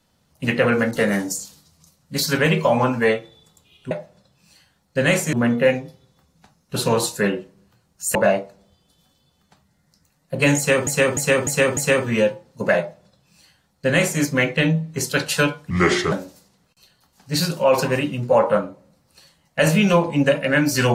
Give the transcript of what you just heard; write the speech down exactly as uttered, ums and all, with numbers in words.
in the table maintenance. This is a very common way to. The next is maintain the source field. Save back. Again save, save, save, save, save here, go back. The next is maintain structure relation. This is also very important. As we know in the M M zero